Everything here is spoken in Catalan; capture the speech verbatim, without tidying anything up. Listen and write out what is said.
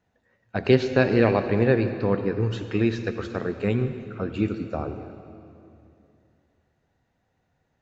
Aquesta era la primera victòria d'un ciclista costa-riqueny al Giro d'Itàlia.